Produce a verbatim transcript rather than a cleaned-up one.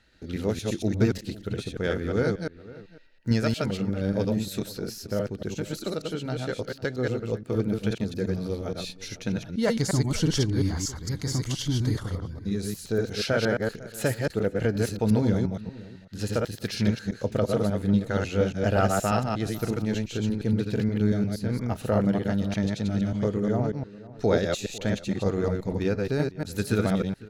możliwości, ubytki, które się pojawiły. Nie zawsze możemy odnieść sukces terapeutyczny. Wszystko zaczyna się od tego, żeby odpowiednio wcześnie zdiagnozować przyczyny. Jakie są przyczyny jasne? Jakie są przyczyny tej choroby? Jest szereg cech, które predysponują. Ze statystycznych opracowań wynika, że rasa jest również czynnikiem determinującym. Afroamerykanie częściej na nią chorują. Płeć, częściej chorują kobiety. Zdecydowanie